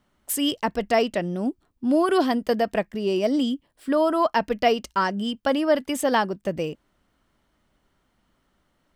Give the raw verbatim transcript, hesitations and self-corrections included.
ಆಕ್ಸಿಅಪಟೈಟ್ ಅನ್ನು ಮೂರು ಹಂತದ ಪ್ರಕ್ರಿಯೆಯಲ್ಲಿ ಫ್ಲೋರೋಅಪಟೈಟ್ ಆಗಿ ಪರಿವರ್ತಿಸಲಾಗುತ್ತದೆ.